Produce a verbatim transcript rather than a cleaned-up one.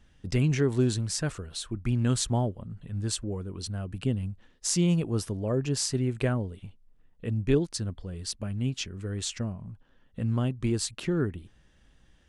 The danger of losing Sepphoris would be no small one in this war that was now beginning, seeing it was the largest city of Galilee, and built in a place by nature very strong, and might be a security.